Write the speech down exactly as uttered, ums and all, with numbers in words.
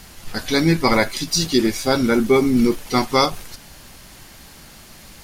Acclamé par la critique et les fans, l'album n'obtint pas